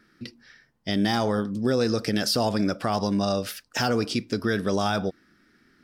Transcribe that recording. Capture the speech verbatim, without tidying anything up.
And now we're really looking at solving the problem of how do we keep the grid reliable.